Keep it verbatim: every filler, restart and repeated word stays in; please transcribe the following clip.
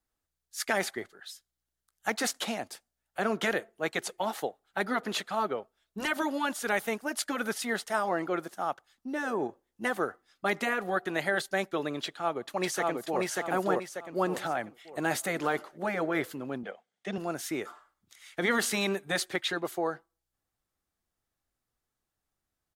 Skyscrapers. I just can't. I don't get it. Like, it's awful. I grew up in Chicago. Never once did I think, let's go to the Sears Tower and go to the top. No, never. My dad worked in the Harris Bank building in Chicago, twenty-second floor. I went one time, and I stayed like way away from the window. Didn't want to see it. Have you ever seen this picture before?